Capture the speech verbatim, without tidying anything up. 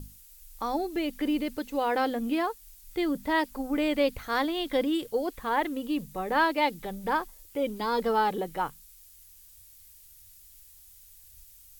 अऊं बेकरी दे पचोआड़ा लंघेआ ते उत्थै कूड़े दे ठालें करी ओह् थाह्‌र मिगी बड़ा गै गंदा ते नागवार लग्गा।